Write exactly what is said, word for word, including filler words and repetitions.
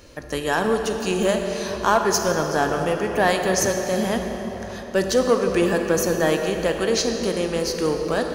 तैयार हो चुकी है। आप इसको रमज़ानों में भी ट्राई कर सकते हैं, बच्चों को भी बेहद पसंद आएगी। डेकोरेशन के लिए मैं इसके ऊपर